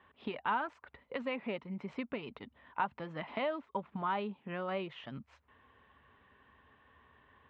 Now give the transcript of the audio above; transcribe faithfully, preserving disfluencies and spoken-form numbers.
he asked, as I had anticipated, after the health of my relations.